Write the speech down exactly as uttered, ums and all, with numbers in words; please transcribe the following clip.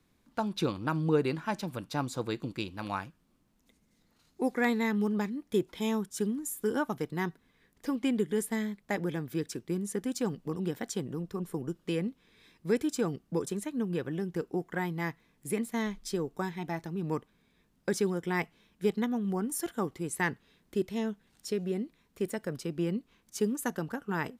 tăng trưởng năm mươi đến hai trăm phần trăm so với cùng kỳ năm ngoái. Ukraine muốn bắn thịt heo, trứng, sữa vào Việt Nam. Thông tin được đưa ra tại buổi làm việc trực tuyến giữa Thứ trưởng Bộ Nông nghiệp Phát triển Nông thôn Phùng Đức Tiến với Thứ trưởng Bộ Chính sách Nông nghiệp và Lương thực Ukraine diễn ra chiều qua hai mươi ba tháng mười một. Ở chiều ngược lại, Việt Nam mong muốn xuất khẩu thủy sản, thịt heo chế biến, thịt gia cầm chế biến, trứng gia cầm các loại